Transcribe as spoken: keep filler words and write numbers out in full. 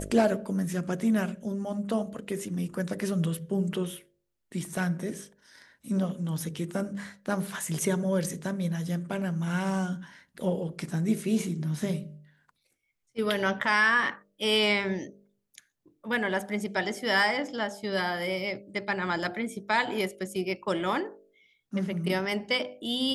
Claro, comencé a patinar un montón porque sí me di cuenta que son dos puntos distantes y no, no sé qué tan, tan fácil sea moverse también allá en Panamá o, o qué tan difícil, no sé. Sí, bueno, acá, em, bueno, las principales ciudades, la ciudad de, de Panamá es la principal y después sigue Colón, Ujú. efectivamente, y